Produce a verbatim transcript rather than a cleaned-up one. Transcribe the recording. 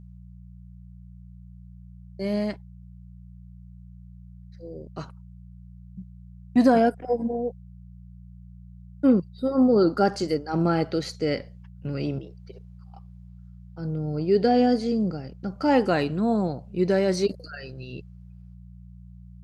ね。そう。あ、ユダヤ教も、うん、それはもうガチで名前としての意味っていうか、あの、ユダヤ人街、海外のユダヤ人街に